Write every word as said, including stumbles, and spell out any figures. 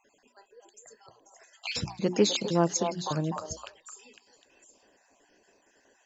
две тысячи двадцать вторник.